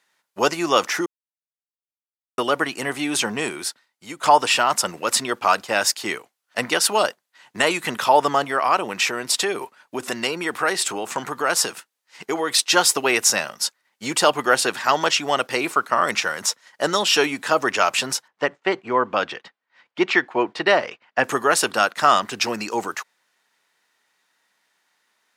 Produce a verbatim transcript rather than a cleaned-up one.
Whether you love true celebrity interviews or news, you call the shots on what's in your podcast queue. And guess what? Now you can call them on your auto insurance too with the Name Your Price tool from Progressive. It works just the way it sounds. You tell Progressive how much you want to pay for car insurance, and they'll show you coverage options that fit your budget. Get your quote today at Progressive dot com to join the over